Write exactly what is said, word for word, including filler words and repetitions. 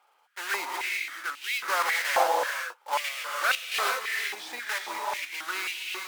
read that on our website. See what we believe.